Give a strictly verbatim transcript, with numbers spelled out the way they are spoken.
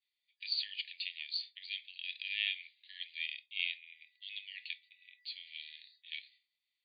the search continues. For example, I, I am currently in on the market to uh, yeah